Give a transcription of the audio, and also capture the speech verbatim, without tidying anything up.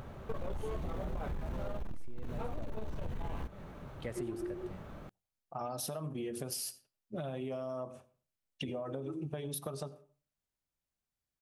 कैसे यूज़ करते हैं? आ, सर हम वी एफ एस या प्री ऑर्डर का यूज़ कर सकते